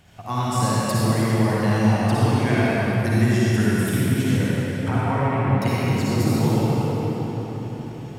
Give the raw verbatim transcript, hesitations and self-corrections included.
onset to where you are now, to what you have envisioned for the future? How far have you taken this? What's the goal?